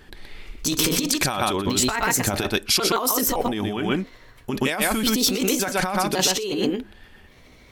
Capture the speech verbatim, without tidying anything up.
die Kreditkarte oder die Sparkassenkarte schon aus dem Portemonnaie holen und ehrfürchtig mit dieser Karte da stehen